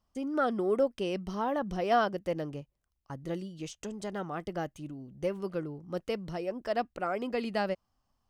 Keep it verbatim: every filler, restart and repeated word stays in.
Cinema ನೋಡೋಕೆ ಭಾಳ ಭಯ ಆಗತ್ತೆ ನಂಗೆ. ಅದ್ರಲ್ಲಿ ಎಷ್ಟೊಂದ್ ಜನ ಮಾಟಗಾತೀರು, ದೆವ್ವಗಳು ಮತ್ತೆ ಭಯಂಕರ ಪ್ರಾಣಿಗಳಿದಾವೆ.